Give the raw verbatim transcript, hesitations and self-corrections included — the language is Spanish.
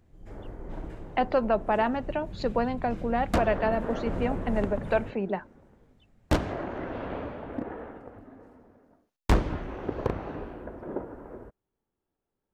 Estos dos parámetros se pueden calcular para cada posición en el vector fila.